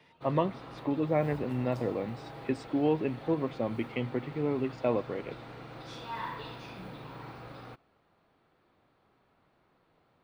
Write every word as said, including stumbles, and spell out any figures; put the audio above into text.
Amongst school designers in the Netherlands, his schools in Hilversum became particularly celebrated.